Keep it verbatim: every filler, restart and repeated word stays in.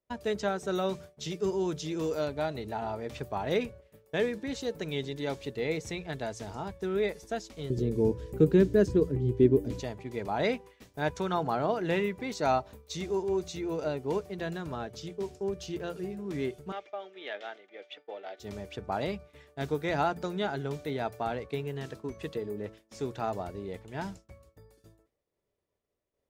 တန်ချာစလုံး G O O G O L ကနေလာတာပဲဖြစ်ပါတယ် Mary Page ရဲ့တငယ်ချင်းတစ်ယောက်ဖြစ်တဲ့ Saint Anderson ဟာသူတို့ရဲ့ search engine ကို Google Plus လို့အမည်ပေးဖို့အကြံပြုခဲ့ပါတယ်အဲထို့နောက်မှာတော့ Larry Page ဟာ G O O G O L ကို internet မှာ G O O G L E ဟု၍မှားပေါင်းမိရာကနေပြီးဖြစ်ပေါ်လာခြင်းပဲဖြစ်ပါတယ်အဲ Google ဟာတုံညအလုံးတရာပါတဲ့ကိန်းဂဏန်းတစ်ခုဖြစ်တယ်လို့လည်းဆိုထားပါသေးရဲ့ခင်ဗျာ